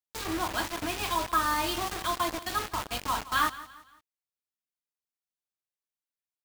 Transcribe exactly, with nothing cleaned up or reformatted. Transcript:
ฉันบอกว่าฉันไม่ได้เอาไปถ้าฉันเอาไปฉันก็ต้องขอไปก่อนป่ะ